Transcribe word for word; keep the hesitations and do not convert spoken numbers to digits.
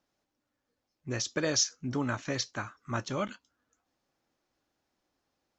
Després d'una festa major.